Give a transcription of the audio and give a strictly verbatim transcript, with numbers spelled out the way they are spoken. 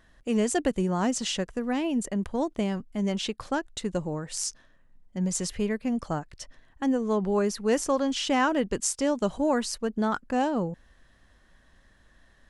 Elizabeth Eliza shook the reins and pulled them, and then she clucked to the horse. And Missus Peterkin clucked, and the little boys whistled and shouted, but still the horse would not go.